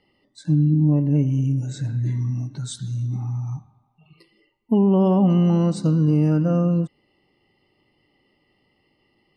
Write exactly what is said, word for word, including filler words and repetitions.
صلوا عليه وسلموا تسليما اللهم صل على